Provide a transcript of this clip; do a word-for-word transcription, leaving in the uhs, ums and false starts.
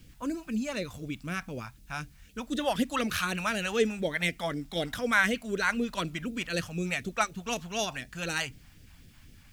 เอานี่มึงเป็นเหี้ยอะไรกับโควิดมากปะวะฮะแล้วกูจะบอกให้กูรำคาญมากเลยนะเว้ยมึงบอกกันเนี่ยก่อนก่อนเข้ามาให้กูล้างมือก่อนปิดลูกบิดอะไรของมึงเนี่ยทุกทุกรอบทุกรอบเนี่ยคืออะไร